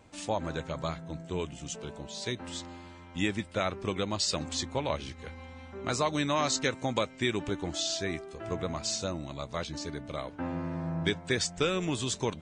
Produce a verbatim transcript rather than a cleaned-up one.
forma de acabar com todos os preconceitos e evitar programação psicológica. Mas algo em nós quer combater o preconceito, a programação, a lavagem cerebral. Detestamos os cordões